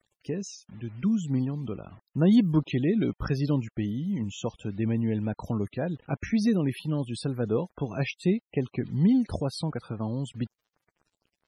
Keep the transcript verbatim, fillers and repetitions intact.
caisse de douze millions de dollars. Nayib Bukele, le président du pays, une sorte d'Emmanuel Macron local, a puisé dans les finances du Salvador pour acheter quelques mille trois cent quatre-vingt-onze bitcoins.